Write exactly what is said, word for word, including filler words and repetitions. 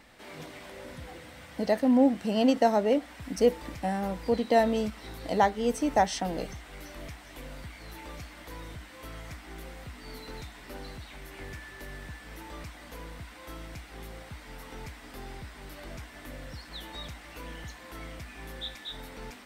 এটাকে মুখ ভেঙে নিতে হবে যে পটিটা আমি লাগিয়েছি তার সঙ্গে।